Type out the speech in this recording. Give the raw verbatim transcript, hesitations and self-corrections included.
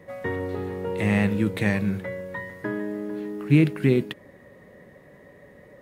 and you can create great